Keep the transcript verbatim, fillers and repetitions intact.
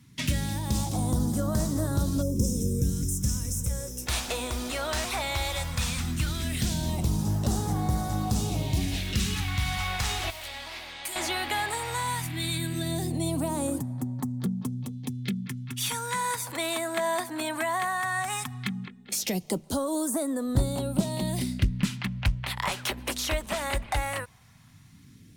Strike a pose in the mirror. I can picture that.